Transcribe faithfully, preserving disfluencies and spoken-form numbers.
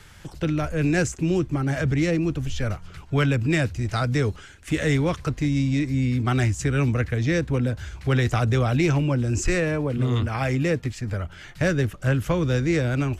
وقت الناس تموت معناها ابرياء يموتوا في الشارع ولا بنات يتعداوا في اي وقت معناها يصير لهم بركاجات ولا ولا يتعداوا عليهم ولا نساء ولا, ولا عائلات اكسترا. هذه الفوضى هذه انا